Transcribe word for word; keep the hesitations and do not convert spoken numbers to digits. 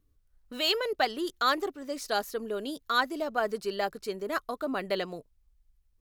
వేమన్పల్లి ఆంధ్ర ప్రదేశ్ రాష్ట్రంలోని ఆదిలాబాదు జిల్లాకు చెందిన ఒక మండలము.